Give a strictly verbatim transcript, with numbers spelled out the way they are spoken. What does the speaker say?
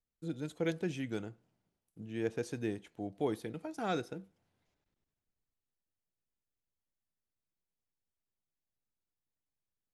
duzentos e quarenta gigas, né? De S S D. Tipo, pô, isso aí não faz nada, sabe?